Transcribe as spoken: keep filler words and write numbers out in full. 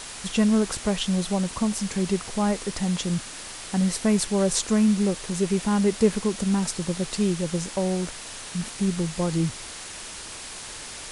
His general expression was one of concentrated, quiet attention, and his face wore a strained look as if he found it difficult to master the fatigue of his old, enfeebled body.